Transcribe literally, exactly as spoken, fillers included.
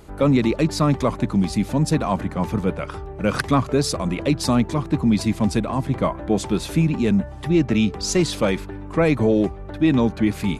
kan jy die Uitsaai Klagtekommissie van Suid-Afrika verwittig. Rig klagtes aan die Uitsaai Klagtekommissie van Suid-Afrika, posbus vier een twee drie ses vyf, Craig Hall twee nul twee vier.